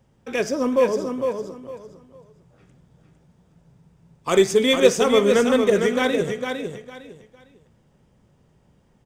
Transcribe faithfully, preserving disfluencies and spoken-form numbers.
कैसे संभव संभव और इसलिए वे सब अभिनंदन के अधिकारी हैं।